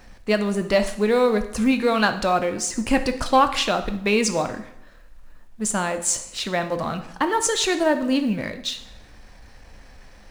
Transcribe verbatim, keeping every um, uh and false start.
The other was a deaf widow with three grown-up daughters who kept a clock shop in Bayswater. Besides, she rambled on, I'm not so sure that I believe in marriage.